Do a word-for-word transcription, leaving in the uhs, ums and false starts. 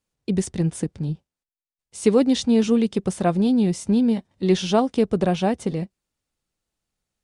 и беспринципней. Сегодняшние жулики по сравнению с ними лишь жалкие подражатели.